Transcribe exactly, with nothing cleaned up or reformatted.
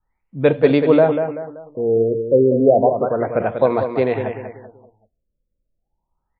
ver películas, eh, hoy en día, por las plataformas tienes